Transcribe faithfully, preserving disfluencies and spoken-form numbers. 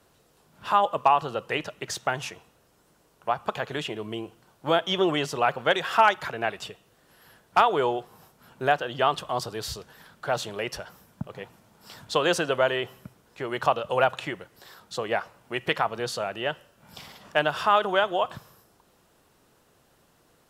How about the data expansion? Right? Per calculation, it means when, even with like a very high cardinality. I will let Yang to answer this question later. Okay. So this is a very we call it OLAP cube. So yeah, we pick up this idea. And how it will work?